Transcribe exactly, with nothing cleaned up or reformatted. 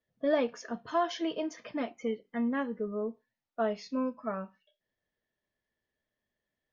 The lakes are partially interconnected and navigable by small craft.